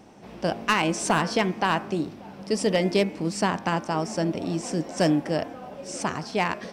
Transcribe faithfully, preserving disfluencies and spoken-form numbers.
的爱洒向大地，就是人间菩萨大招生的意思，整个洒下